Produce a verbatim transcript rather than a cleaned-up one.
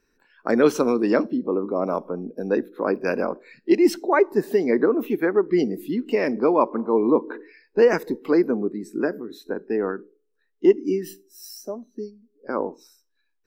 I know some of the young people have gone up and, and they've tried that out. It is quite the thing. I don't know if you've ever been. If you can, go up and go look. They have to play them with these levers that they are. It is something else.